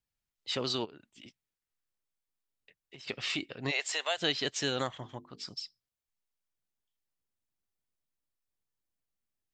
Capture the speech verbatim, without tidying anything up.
Ich glaube so, ich, ich, viel, nee, erzähl weiter, ich erzähle danach noch mal kurz was.